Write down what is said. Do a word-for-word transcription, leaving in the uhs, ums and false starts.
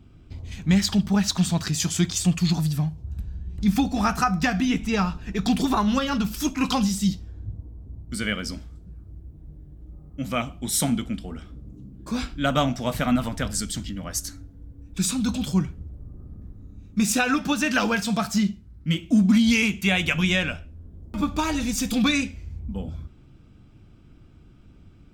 Mais est-ce qu'on pourrait se concentrer sur ceux qui sont toujours vivants? Il faut qu'on rattrape Gabi et Théa, et qu'on trouve un moyen de foutre le camp d'ici. Vous avez raison. On va au centre de contrôle. Quoi? Là-bas, on pourra faire un inventaire des options qui nous restent. Le centre de contrôle? Mais c'est à l'opposé de là où elles sont parties. Mais oubliez Théa et Gabriel. On peut pas les laisser tomber. Bon.